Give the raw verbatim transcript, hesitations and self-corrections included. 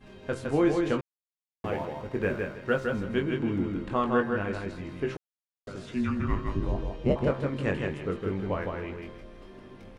As the boys jump like a cadet, dressed in the vivid blue that Tom recognized as the official. Tom Kent spoke to him quietly.